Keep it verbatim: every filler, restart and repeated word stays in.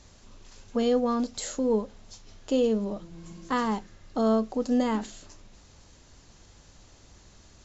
We want to give I a good life.